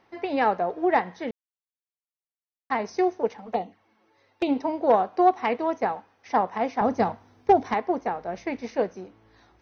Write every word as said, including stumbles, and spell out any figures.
必要的污染治理修复成本，并通过多排多缴、少排少缴、不排不缴的税制设计，